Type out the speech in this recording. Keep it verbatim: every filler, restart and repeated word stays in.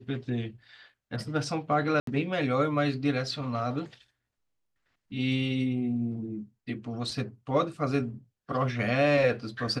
G P T. Essa versão paga ela é bem melhor e mais direcionada. E, tipo, você pode fazer projetos,